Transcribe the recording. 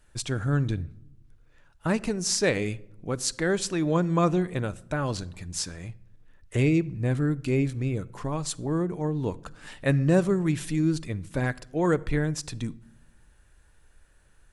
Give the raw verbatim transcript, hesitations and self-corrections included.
Mister Herndon, I can say what scarcely one mother in a thousand can say. Abe never gave me a cross word or look, and never refused in fact or appearance to do